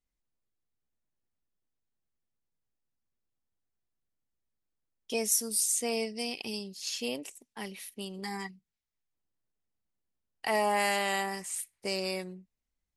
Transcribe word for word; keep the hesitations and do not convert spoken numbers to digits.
¿Qué sucede en Shield al final? Este.